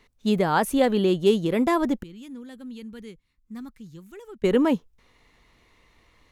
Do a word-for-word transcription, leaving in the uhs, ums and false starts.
இது ஆசியாவிலேயே இரண்டாவது பெரிய நூலகம் என்பது நமக்கு எவ்வளவு பெருமை!